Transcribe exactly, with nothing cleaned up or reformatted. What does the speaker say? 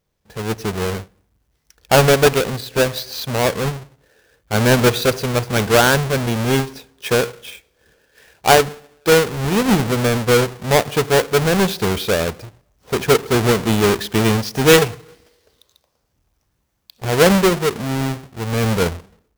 activity there. I remember getting stressed smartly. I remember sitting with my gran when we moved church. I don't really remember much of what the minister said, which hopefully won't be your experience today. I wonder what you remember.